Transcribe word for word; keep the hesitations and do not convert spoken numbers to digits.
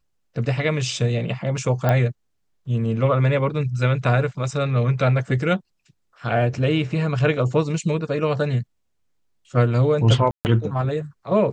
طب دي حاجة مش يعني حاجة مش واقعية. يعني اللغة الألمانية برضو انت زي ما انت عارف، مثلا لو انت عندك فكرة هتلاقي فيها مخارج ألفاظ مش موجودة في أي لغة تانية. فاللي هو انت وصعب جدا. بتتكلم عليا اه